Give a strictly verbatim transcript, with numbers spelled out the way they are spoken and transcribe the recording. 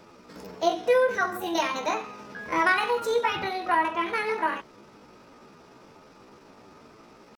എത്തുഡ് ഹൗസിന്റെ ആണിത്. വളരെ ചീപ്പ് ആയിട്ടുള്ള പ്രോഡക്റ്റ് ആണ്, നല്ല പ്രോഡക്റ്റ്.